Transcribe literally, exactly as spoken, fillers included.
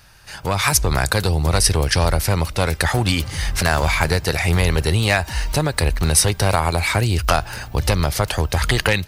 وحسب ما أكده مراسل وجارة فا مختار الكحولي فإن وحدات الحماية المدنية تمكنت من السيطرة على الحريق وتم فتح تحقيق